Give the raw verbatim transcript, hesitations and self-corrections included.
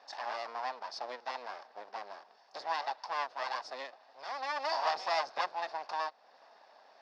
Saya remember, so we've done that, we've done that. Just wanted to clarify that, so you... No, no, no. West Side's definitely from Columbia.